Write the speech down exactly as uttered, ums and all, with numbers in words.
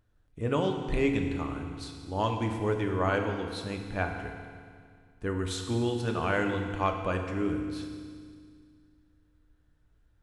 In old pagan times, long before the arrival of Saint Patrick, there were schools in Ireland taught by Druids.